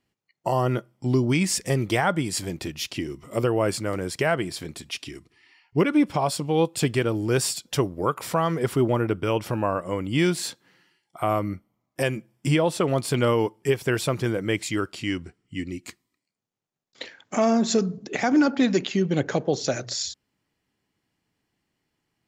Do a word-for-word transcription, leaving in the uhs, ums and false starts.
on Luis and Gabby's vintage cube, otherwise known as Gabby's vintage cube. Would it be possible to get a list to work from if we wanted to build from our own use? Um, and he also wants to know if there's something that makes your cube unique. Uh, so haven't updated the cube in a couple sets.